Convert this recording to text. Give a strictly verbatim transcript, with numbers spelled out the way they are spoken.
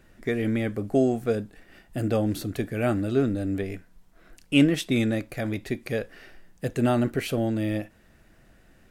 är mer begåvad än de som tycker annorlunda än vi. Innerst inne kan vi tycka att en annan person är